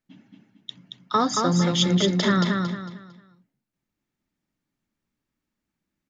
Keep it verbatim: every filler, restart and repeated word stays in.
Also mention the town.